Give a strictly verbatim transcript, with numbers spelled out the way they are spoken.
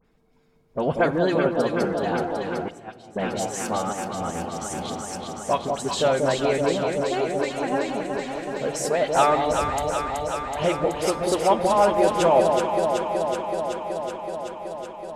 But what I really want to talk about is make smart money decisions. Welcome to the show, my dear. Let's sweat. Um, hey, so one part of your job